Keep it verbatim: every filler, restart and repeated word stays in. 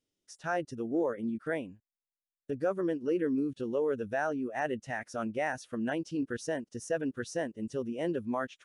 tied to the war in Ukraine. The government later moved to lower the value-added tax on gas from nineteen percent to seven percent until the end of March